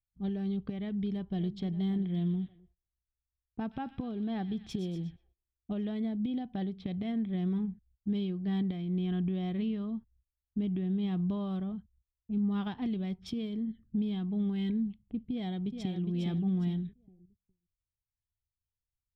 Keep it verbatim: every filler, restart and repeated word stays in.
olonyo kwede abila pa lucaden remo. Papa Paul me abicel olonyo abila pa lucaden remo me Uganda i nino dwe aryo me dwe me aboro i mwaka alip acel mia abungwen ki pyera abicel wiya abungwen.